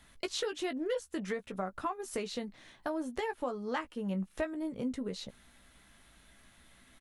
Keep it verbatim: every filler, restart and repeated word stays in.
It showed she had missed the drift of our conversation and was therefore lacking in feminine intuition.